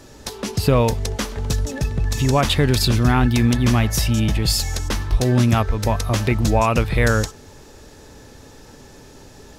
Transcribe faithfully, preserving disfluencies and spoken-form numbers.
So if you watch hairdressers around you, you might see just pulling up a, a big wad of hair